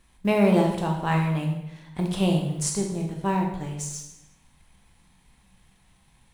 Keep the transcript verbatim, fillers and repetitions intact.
Mary left off ironing and came and stood near the fireplace.